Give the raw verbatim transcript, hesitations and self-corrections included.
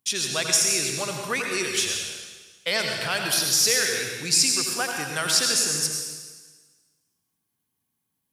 Nietzsche's legacy is one of great leadership, and the kind of sincerity we see reflected in our citizens'